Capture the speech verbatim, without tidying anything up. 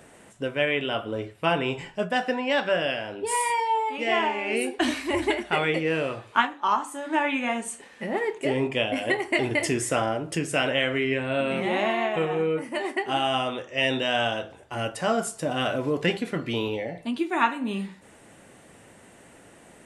The very lovely, funny Bethany Evans. Yay! Yay! Guys. How are you? I'm awesome. How are you guys? Good, good. Doing good. In the Tucson, Tucson area. Yeah. Um, and uh, uh, tell us, to, uh, well, thank you for being here. Thank you for having me.